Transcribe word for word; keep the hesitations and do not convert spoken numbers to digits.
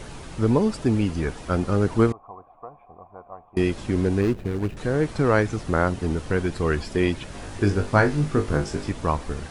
The most immediate and unequivocal expression of that archaic human nature which characterizes man in the predatory stage is the fighting propensity proper,